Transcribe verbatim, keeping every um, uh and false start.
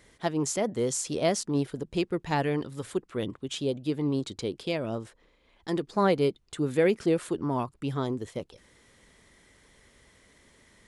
Having said this, he asked me for the paper pattern of the footprint which he had given me to take care of, and applied it to a very clear footmark behind the thicket.